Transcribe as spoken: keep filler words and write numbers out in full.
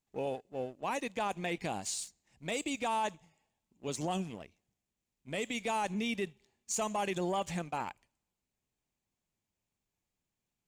well, well, why did God make us? Maybe God was lonely. Maybe God needed somebody to love him back.